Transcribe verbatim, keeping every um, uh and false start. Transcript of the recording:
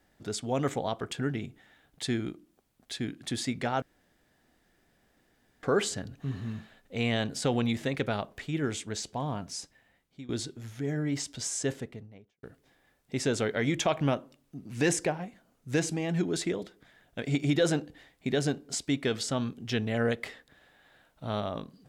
this wonderful opportunity to to to see God person. Mm-hmm. And so when you think about Peter's response, he was very specific in nature. He says, are, are you talking about this guy, this man who was healed? He, he doesn't he doesn't speak of some generic um,